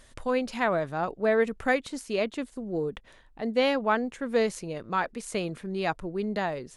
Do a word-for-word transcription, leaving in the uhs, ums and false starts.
point, however, where it approaches the edge of the wood, and there one traversing it might be seen from the upper windows.